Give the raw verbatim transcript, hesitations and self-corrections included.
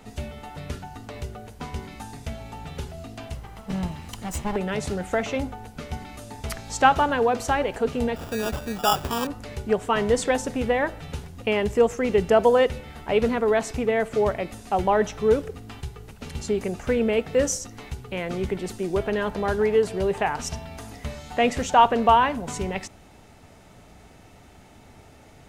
Mm, that's probably nice and refreshing. Stop by my website at cooking mexican recipes dot com. You'll find this recipe there, and feel free to double it. I even have a recipe there for a, a large group, so you can pre-make this, and you could just be whipping out the margaritas really fast. Thanks for stopping by. We'll see you next time.